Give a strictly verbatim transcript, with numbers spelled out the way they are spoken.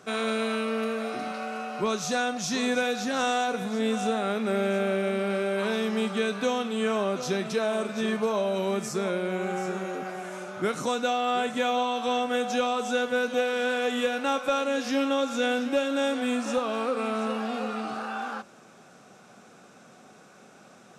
با شمشیر حرف میزنه میگه دنیا چه کردی با حسین. به خدا اگه آقام اجازه بده یه نفرشونو زنده نمیذارم.